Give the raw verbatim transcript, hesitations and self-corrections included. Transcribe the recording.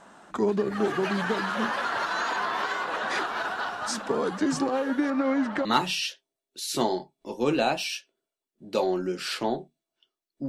God, I know what he's done. Spike just lying there, no, he's got... Mash s'en relâche dans le champ